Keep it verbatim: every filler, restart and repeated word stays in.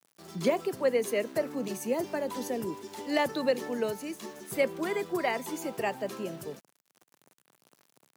ya que puede ser perjudicial para tu salud. La tuberculosis se puede curar si se trata a tiempo.